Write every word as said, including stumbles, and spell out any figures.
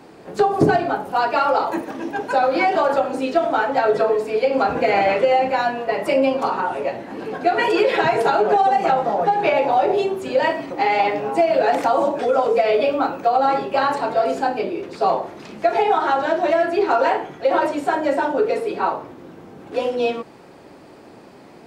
中西文化交流，就呢一個重視中文又重視英文嘅呢一間誒精英學校嚟嘅。咁咧，以下首歌咧又分別係改編自咧誒，即係兩首好古老嘅英文歌啦，而加插咗啲新嘅元素。咁希望校長退休之後咧，你開始新嘅生活嘅時候，仍然